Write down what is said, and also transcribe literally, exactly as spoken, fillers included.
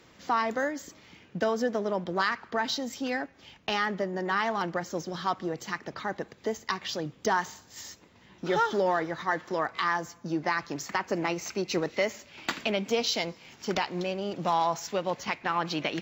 fibers. Those are the little black brushes here, and then the nylon bristles will help you attack the carpet, but this actually dusts your floor, your hard floor, as you vacuum. So that's a nice feature with this, in addition to that mini ball swivel technology that you